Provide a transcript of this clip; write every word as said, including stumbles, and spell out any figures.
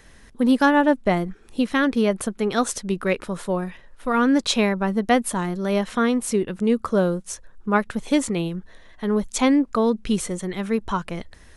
When he got out of bed, he found he had something else to be grateful for, for on the chair by the bedside lay a fine suit of new clothes, marked with his name, and with ten gold pieces in every pocket.